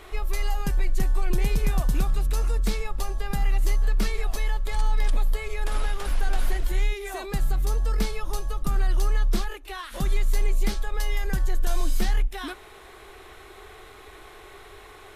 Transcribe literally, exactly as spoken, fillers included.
Yo afilado el pinche colmillo, locos con cuchillo, ponte verga si te pillo. Pirateado bien pastillo, no me gusta lo sencillo. Se me zafó un tornillo junto con alguna tuerca. Oye, Cenicienta, medianoche está muy cerca. Me